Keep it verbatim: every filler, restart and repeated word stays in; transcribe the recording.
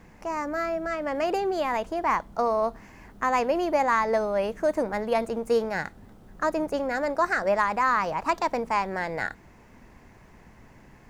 แกไม่ไม่มันไม่ได้มีอะไรที่แบบเอออะไรไม่มีเวลาเลยคือถึงมันเรียนจริงๆอ่ะเอาจริงๆนะมันก็หาเวลาได้อ่ะถ้าแกเป็นแฟนมันอ่ะ